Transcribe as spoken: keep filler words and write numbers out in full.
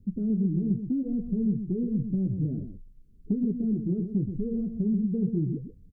two thousand one Sherlock Holmes Stories Podcast. Here you'll find a collection of Sherlock Holmes adventures